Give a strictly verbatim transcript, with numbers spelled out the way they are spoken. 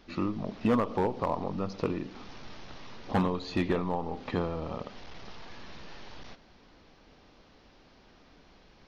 jeux. Bon, il n'y en a pas apparemment d'installer. On a aussi également donc euh,